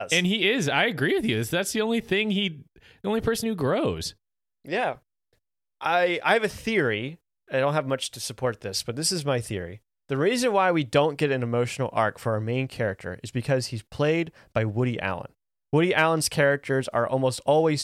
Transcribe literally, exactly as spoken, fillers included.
And he is. I agree with you. That's the only thing he, the only person who grows. Yeah. I I have a theory. I don't have much to support this, but this is my theory. The reason why we don't get an emotional arc for our main character is because he's played by Woody Allen. Woody Allen's characters are almost always